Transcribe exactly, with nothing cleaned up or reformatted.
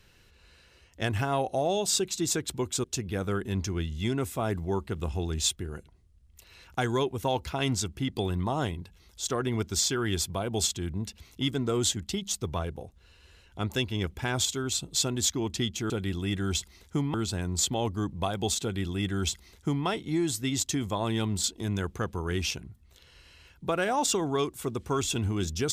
and how all sixty-six books are together into a unified work of the Holy Spirit. I wrote with all kinds of people in mind, starting with the serious Bible student, even those who teach the Bible. I'm thinking of pastors, Sunday school teachers, study leaders, and small group Bible study leaders who might use these two volumes in their preparation. But I also wrote for the person who is just